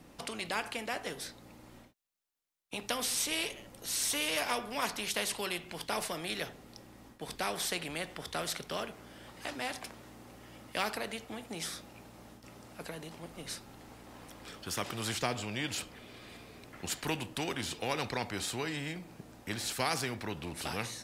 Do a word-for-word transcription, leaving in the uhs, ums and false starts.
oportunidade quem dá é Deus. Então, se, se algum artista é escolhido por tal família, por tal segmento, por tal escritório, é mérito. Eu acredito muito nisso. Acredito muito nisso. Você sabe que nos Estados Unidos, os produtores olham para uma pessoa e eles fazem o produto, Faz. né?